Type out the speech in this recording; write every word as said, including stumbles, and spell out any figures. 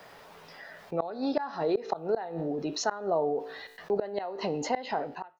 我依家喺粉嶺蝴蝶山路，附近有停車場泊